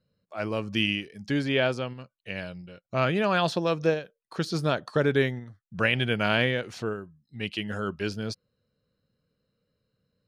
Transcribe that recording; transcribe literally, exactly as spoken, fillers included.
I love the enthusiasm. And, uh, you know, I also love that Chris is not crediting Brandon and I for making her business.